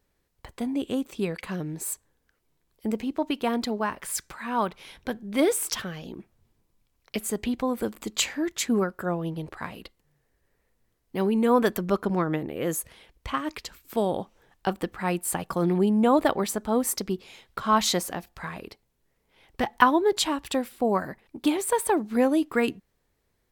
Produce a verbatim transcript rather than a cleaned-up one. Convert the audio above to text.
But then the eighth year comes, and the people began to wax proud. But this time, it's the people of the church who are growing in pride. Now, we know that the Book of Mormon is packed full of the pride cycle, and we know that we're supposed to be cautious of pride. But Alma chapter four gives us a really great